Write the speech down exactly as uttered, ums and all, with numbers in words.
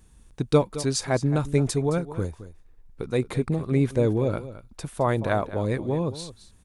The doctors had nothing to work with, but they could not leave their work to find out why it was.